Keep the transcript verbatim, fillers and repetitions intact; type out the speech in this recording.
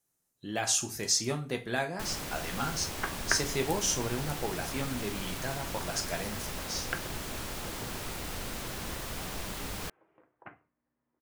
La sucesión de plagas, además, se cebó sobre una población debilitada por las carencias.